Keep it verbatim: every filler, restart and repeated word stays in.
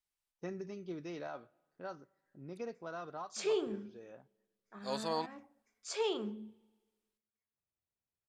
Senin dediğin gibi değil abi. Biraz ne gerek var abi? Rahat mı bakıyor Çin. bize ya? O zaman Aa, Çin.